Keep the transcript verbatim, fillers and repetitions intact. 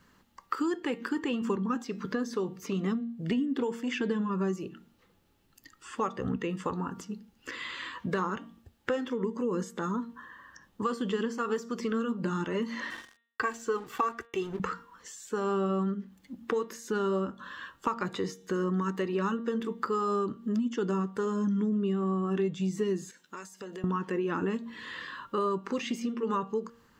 câte, câte informații putem să obținem dintr-o fișă de magazin. Foarte multe informații. Dar, pentru lucrul ăsta, vă sugerez să aveți puțină răbdare ca să fac timp să pot să fac acest material, pentru că niciodată nu-mi regizez astfel de materiale. Pur și simplu mă apuc